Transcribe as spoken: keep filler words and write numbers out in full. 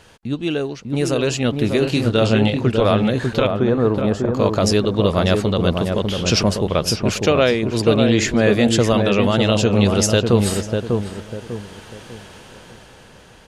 Jubileusz, niezależnie od tych wielkich wydarzeń kulturalnych, traktujemy również jako okazję do budowania fundamentów pod przyszłą współpracę. Już wczoraj uzgodniliśmy większe zaangażowanie naszych uniwersytetów